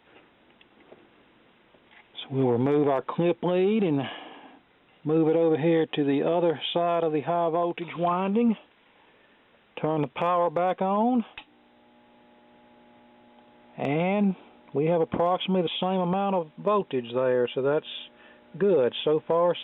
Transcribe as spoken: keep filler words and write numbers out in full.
So we'll remove our clip lead and move it over here to the other side of the high voltage winding. Turn the power back on. And we have approximately the same amount of voltage there, so that's good. So far,